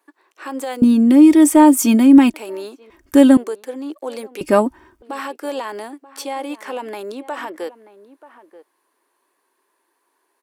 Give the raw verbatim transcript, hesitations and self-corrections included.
हानजानि नैरोजा जिनै मायथाइनि गोलोम बोथोरनि अलिम्पिकआव बाहागो लानो थियारि खालामनायनि बाहागो।